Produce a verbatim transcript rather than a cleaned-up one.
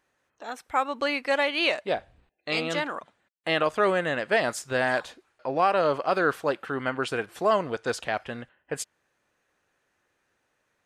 That's probably a good idea. Yeah. And, in general. And I'll throw in in advance that a lot of other flight crew members that had flown with this captain had